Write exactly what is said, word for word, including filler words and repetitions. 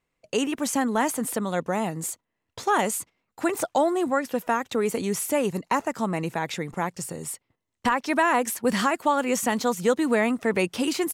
eighty percent less than similar brands. Plus, Quince only works with factories that use safe and ethical manufacturing practices. Pack your bags with high-quality essentials you'll be wearing for vacations